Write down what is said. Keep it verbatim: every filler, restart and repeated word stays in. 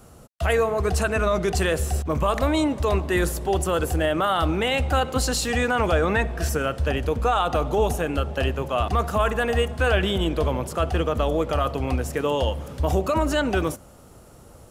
はいどうも、グッチャンネルのグッチです。まあ、バドミントンっていうスポーツはですね、まあメーカーとして主流なのがヨネックスだったりとか、あとはゴーセンだったりとか、まあ変わり種で言ったらリーニンとかも使ってる方多いかなと思うんですけど、まあ、他のジャンルの